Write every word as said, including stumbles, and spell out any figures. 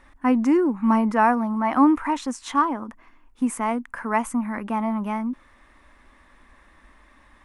"I do, my darling, my own precious child," he said, caressing her again and again.